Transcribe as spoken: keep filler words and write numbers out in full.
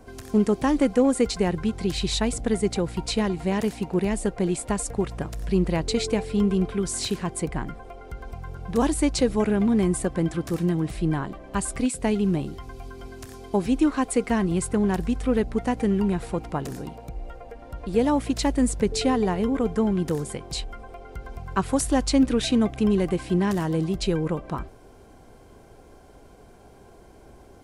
Un total de douăzeci de arbitri și șaisprezece oficiali V A R figurează pe lista scurtă, printre aceștia fiind inclus și Hațegan. Doar zece vor rămâne însă pentru turneul final, a scris Daily Mail. Ovidiu Hațegan este un arbitru reputat în lumea fotbalului. El a oficiat în special la Euro două mii douăzeci. A fost la centru și în optimile de finală ale Ligii Europa.